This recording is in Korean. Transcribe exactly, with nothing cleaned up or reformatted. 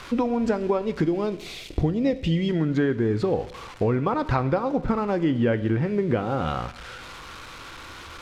한동훈 장관이 그동안 본인의 비위 문제에 대해서 얼마나 당당하고 편안하게 이야기를 했는가.